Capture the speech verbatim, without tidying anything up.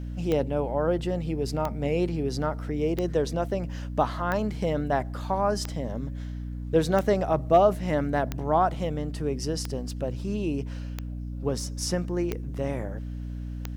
He had no origin. He was not made. He was not created. There's nothing behind him that caused him. There's nothing above him that brought him into existence, but he was simply there.